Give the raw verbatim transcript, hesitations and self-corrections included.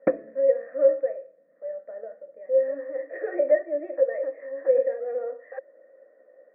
for your house, like for your toilet or something like that. So we just use it to like 水 shower lor.